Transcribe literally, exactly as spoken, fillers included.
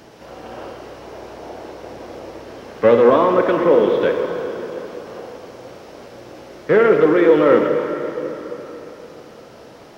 Further on, the control stick. Here's the real nerve.